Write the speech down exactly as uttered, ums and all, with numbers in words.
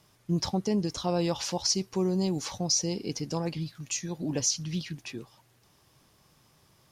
Une trentaine de travailleurs forcés polonais ou français étaient dans l'agriculture ou la sylviculture.